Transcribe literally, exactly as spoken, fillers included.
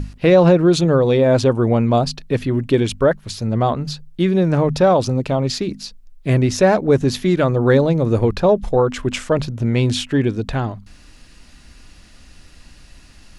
Hale had risen early, as everyone must, if he would get his breakfast in the mountains, even in the hotels in the county seats, and he sat with his feet on the railing of the hotel porch which fronted the main street of the town.